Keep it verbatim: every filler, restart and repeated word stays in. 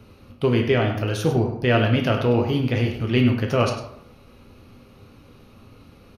Tovi peain talle suhu, peale mida too hinge hihnnud linnuke taast